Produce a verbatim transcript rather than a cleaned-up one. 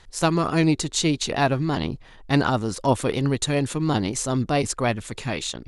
Some are only to cheat you out of money, and others offer in return for money some base gratification.